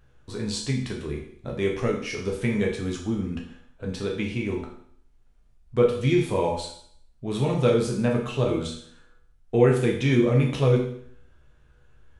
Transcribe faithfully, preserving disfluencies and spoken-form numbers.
instinctively at the approach of the finger to his wound until it be healed. But Villefort was one of those that never close, or if they do, only close